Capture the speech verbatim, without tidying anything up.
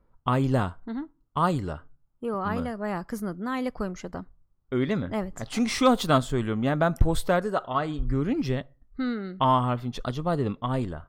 Ayla. Hı hı. Ayla. Yo, Ayla bayağı kızın adını Ayla koymuş adam. Öyle mi? Evet. Ya çünkü şu açıdan söylüyorum. Yani ben posterde de Ay görünce hmm. A harfini acaba dedim Ayla.